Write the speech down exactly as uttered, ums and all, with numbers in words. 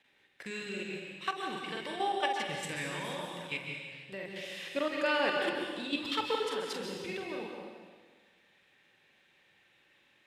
그 화분 높이가 똑같이 됐어요. 예. 네. 그러니까 이 화분 자체 높이도